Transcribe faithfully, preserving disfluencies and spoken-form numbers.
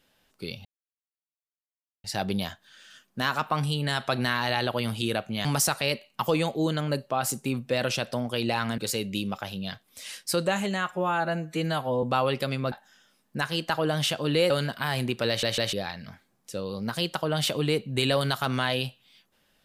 Okay. Sabi niya, nakakapanghina pag naaalala ko yung hirap niya. Masakit, ako yung unang nag-positive pero siya tong kailangan kasi di makahinga. So dahil naka-quarantine ako, bawal kami mag... Nakita ko lang siya ulit. Ah, hindi pala siya siya ano. So nakita ko lang siya ulit, dilaw na kamay.